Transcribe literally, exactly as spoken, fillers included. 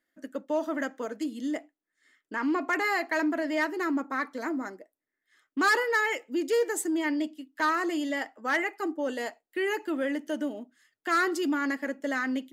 த்துக்கு போக விட போறது இல்ல. நம்ம பட கிளம்புறதையாவது நாம பார்க்கலாம் வாங்க. மறுநாள் விஜயதசமி அன்னைக்கு காலையில வழக்கம் போல கிழக்கு வெளுத்ததும் காஞ்சி மாநகரத்துல அன்னைக்கு